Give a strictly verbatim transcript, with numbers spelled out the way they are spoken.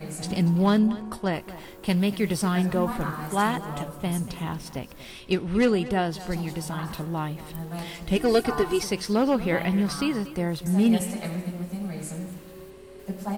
in one click can make your design go from flat to fantastic. It really does bring your design to life. Take a look at the V six logo here and you'll see that there's many